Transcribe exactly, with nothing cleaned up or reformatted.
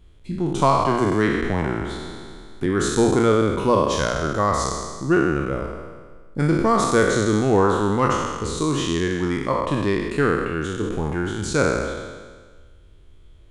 People talked of the great pointers. They were spoken of in club chat or gossip, written about. And the prospects of the moors were much associated with the up-to-date characters of the pointers and setters.